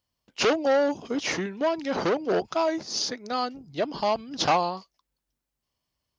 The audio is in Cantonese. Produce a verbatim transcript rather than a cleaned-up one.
早我去荃灣嘅享和街食晏飲下午茶